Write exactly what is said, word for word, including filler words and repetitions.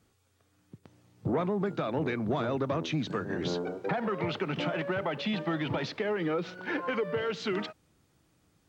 Ronald McDonald in Wild About Cheeseburgers. Hamburger's going to try to grab our cheeseburgers by scaring us in a bear suit.